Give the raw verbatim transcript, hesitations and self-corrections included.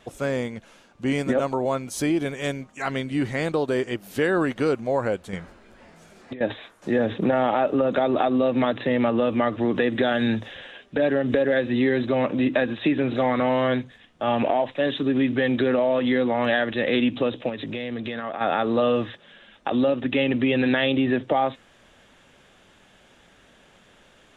thing being the yep. number one seed. And, and, I mean, you handled a, a very good Moorhead team. Yes, yes. No, I, look, I, I love my team. I love my group. They've gotten better and better as the years going, as the season's gone on. Um, offensively, we've been good all year long, averaging eighty plus points a game. Again, I, I love, I love the game to be in the nineties if possible.